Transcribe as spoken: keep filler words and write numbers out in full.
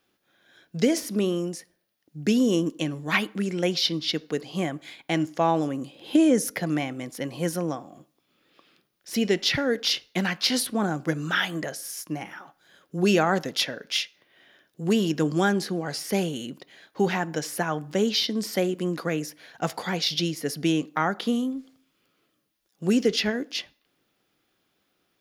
This means being in right relationship with Him and following His commandments and His alone. See, the church, and I just want to remind us now, we are the church. We, the ones who are saved, who have the salvation-saving grace of Christ Jesus being our King, we, the church,